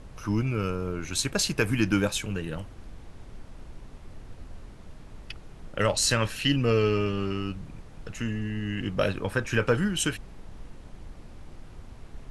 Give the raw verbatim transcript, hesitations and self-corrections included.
Clown, euh, je sais pas si t'as vu les deux versions d'ailleurs. Alors c'est un film. euh, Tu, bah, en fait, tu l'as pas vu ce film?